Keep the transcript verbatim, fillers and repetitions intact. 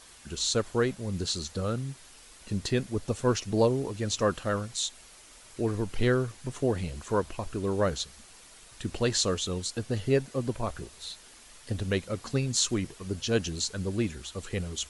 Just separate when this is done, content with the first blow against our tyrants, or to prepare beforehand for a popular rising, to place ourselves at the head of the populace, and to make a clean sweep of the judges and the leaders of Hanno's